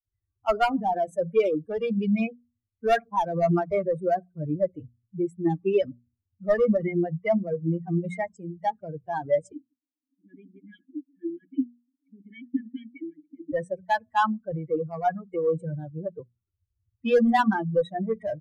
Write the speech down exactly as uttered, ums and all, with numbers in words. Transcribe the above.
અગાઉ ધારાસભ્યએ ગરીબીને પ્લોટ ફાળવવા માટે રજૂઆત કરી હતી. દેશના પીએમ ગરીબ અને મધ્યમ વર્ગની હંમેશા ચિંતા કરતા આવ્યા છે. ગરીબીના ઉત્થાન માટે ગુજરાત સરકાર તેમજ કેન્દ્ર સરકાર કામ કરી રહી હોવાનું તેઓએ જણાવ્યું હતું. પીએમના માર્ગદર્શન હેઠળ